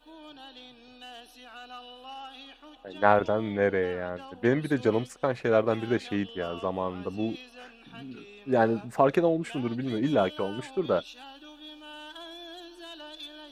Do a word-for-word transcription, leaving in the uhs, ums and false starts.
Yani nereden nereye yani. Benim bir de canımı sıkan şeylerden biri de şeydi ya zamanında bu, yani fark eden olmuş mudur bilmiyorum, illaki olmuştur da